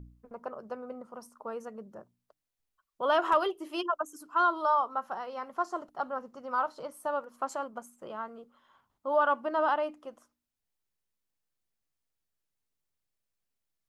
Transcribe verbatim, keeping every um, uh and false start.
انا كان قدامي مني فرص كويسه جدا والله، وحاولت فيها بس سبحان الله ما ف... يعني فشلت قبل ما تبتدي، ما اعرفش ايه السبب الفشل، بس يعني هو ربنا بقى رايد كده.